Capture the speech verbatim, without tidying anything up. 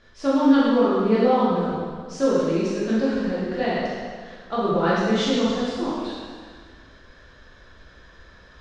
Someone had rung the alarm bell, so at least the conductor had declared. Otherwise they should not have stopped.